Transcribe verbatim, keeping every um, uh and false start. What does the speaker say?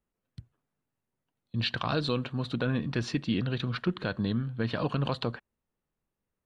In Stralsund musst du dann den Intercity in Richtung Stuttgart nehmen, welcher auch in Rostock